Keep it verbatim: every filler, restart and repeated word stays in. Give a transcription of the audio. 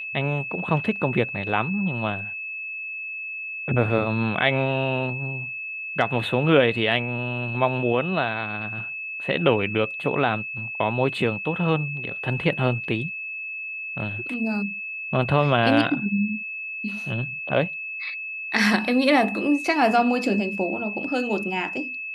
Anh cũng không thích công việc này lắm nhưng mà ờ, anh gặp một số người thì anh mong muốn là sẽ đổi được chỗ làm có môi trường tốt hơn, kiểu thân thiện hơn tí. Ừ. Vâng. Còn thôi Em nghĩ mà. Ừ. Đấy. à, em nghĩ là cũng chắc là do môi trường thành phố nó cũng hơi ngột ngạt ấy.